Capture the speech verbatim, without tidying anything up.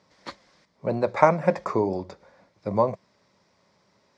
When the pan had cooled, the monk